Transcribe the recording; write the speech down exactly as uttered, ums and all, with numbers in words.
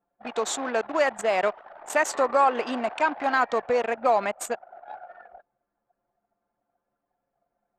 sul due a zero, sesto gol in campionato per Gomez.